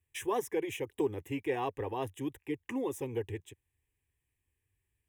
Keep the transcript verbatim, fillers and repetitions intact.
વિશ્વાસ કરી શકતો નથી કે આ પ્રવાસ જૂથ કેટલું અસંગઠિત છે.